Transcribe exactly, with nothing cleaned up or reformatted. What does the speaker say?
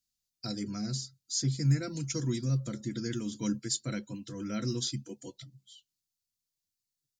Además, se genera mucho ruido a partir de los golpes para controlar los hipopótamos.